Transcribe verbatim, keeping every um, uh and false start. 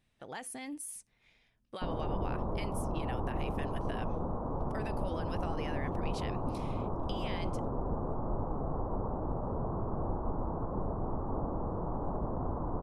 adolescence, blah, blah, blah, blah, blah. And, you know, the hyphen with the, or the colon with all the other information. And